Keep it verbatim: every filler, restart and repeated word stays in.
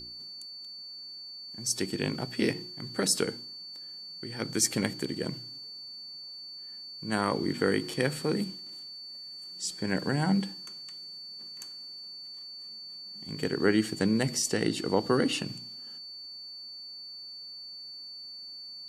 and stick it in up here, and presto, we have this connected again. Now we very carefully spin it round and get it ready for the next stage of operation.